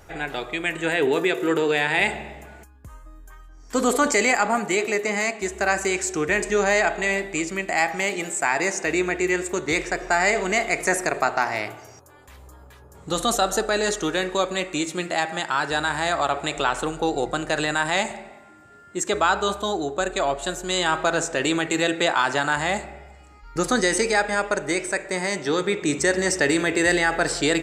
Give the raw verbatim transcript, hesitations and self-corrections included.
अपना डॉक्यूमेंट जो है वो भी अपलोड हो गया है। तो दोस्तों चलिए अब हम देख लेते हैं किस तरह से एक स्टूडेंट जो है अपने टीचमेंट ऐप में इन सारे स्टडी मटेरियल्स को देख सकता है, उन्हें एक्सेस कर पाता है। दोस्तों सबसे पहले स्टूडेंट को अपने टीचमेंट ऐप में आ जाना है और अपने क्लासरूम को ओपन कर लेना है। इसके बाद दोस्तों ऊपर के ऑप्शंस में यहाँ पर स्टडी मटेरियल पे आ जाना है। दोस्तों जैसे कि आप यहाँ पर देख सकते हैं, जो भी टीचर ने स्टडी मटेरियल यहाँ पर शेयर